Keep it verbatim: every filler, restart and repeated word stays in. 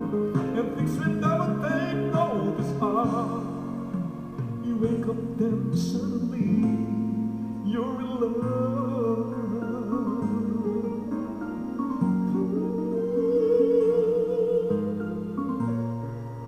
and things will never take notice of. You wake up then suddenly you're in love.